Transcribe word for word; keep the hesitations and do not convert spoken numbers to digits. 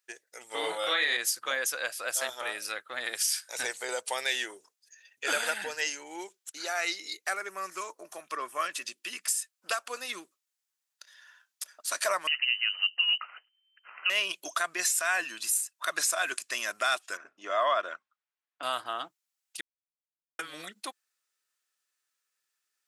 Boa. Conheço, conheço essa, essa uhum. empresa, conheço. Essa empresa é Poneu. Ele é da Poneu, e aí ela me mandou um comprovante de Pix da Poneu. Só que ela mandou tem o cabeçalho, de, o cabeçalho que tem a data e a hora. Aham. Uhum. Que é muito...